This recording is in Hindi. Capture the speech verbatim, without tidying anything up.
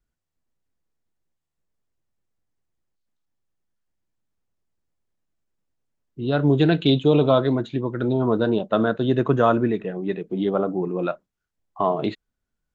यार मुझे ना केंचुआ लगा के मछली पकड़ने में मजा नहीं आता। मैं तो ये देखो जाल भी लेके आया हूँ, ये देखो ये वाला गोल वाला। हाँ।